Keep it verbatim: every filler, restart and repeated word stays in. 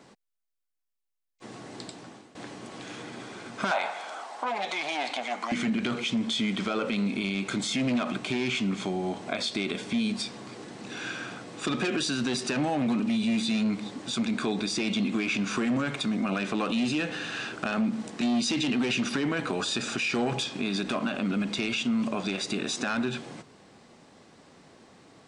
Hi, what I'm going to do here is give you a brief introduction to developing a consuming application for S data feeds. For the purposes of this demo, I'm going to be using something called the Sage Integration Framework to make my life a lot easier. Um, the Sage Integration Framework, or S I F for short, is a dot net implementation of the S data standard.